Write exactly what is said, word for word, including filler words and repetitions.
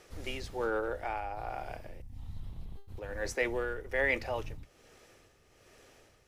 these were uh, learners. They were very intelligent.